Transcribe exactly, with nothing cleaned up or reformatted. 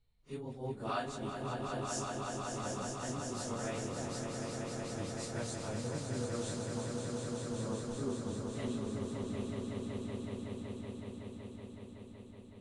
It will hold God's and expressed by